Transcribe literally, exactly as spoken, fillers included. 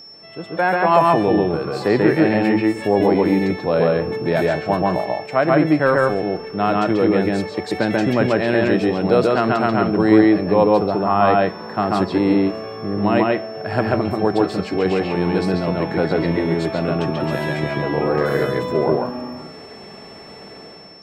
Just back, back off, off a little bit. bit. Save, Save your energy for what you need to play the actual horn call. Try to be careful not to, again, expend too much energy. When it does come time to breathe and go up to the high concert E, you might have an unfortunate situation where you miss the note because, again, you expended too much energy in the lower area of four.